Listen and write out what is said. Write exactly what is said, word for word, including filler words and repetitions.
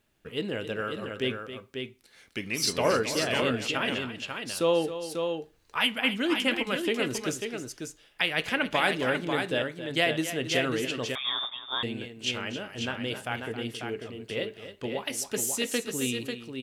in there that are, are big, big, big, big names stars, yeah, in China. In China. So, so I, I really can't put my finger on this because I, I kind of buy the argument that yeah, it isn't a generational thing in China, and that may factor into it a bit. But why specifically